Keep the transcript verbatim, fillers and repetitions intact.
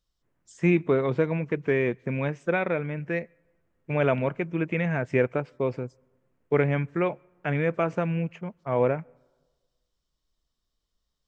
Sí, pues, o sea, como que te, te muestra realmente como el amor que tú le tienes a ciertas cosas. Por ejemplo, a mí me pasa mucho ahora